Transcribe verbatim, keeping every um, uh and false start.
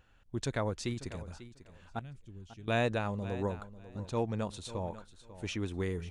We took our tea together, and she lay down on the rug and told me not to talk, for she was weary.